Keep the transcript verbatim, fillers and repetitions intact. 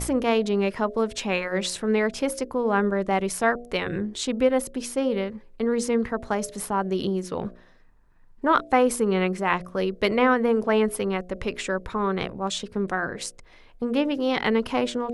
Disengaging a couple of chairs from the artistical lumber that usurped them, she bid us be seated and resumed her place beside the easel, not facing it exactly, but now and then glancing at the picture upon it while she conversed, and giving it an occasional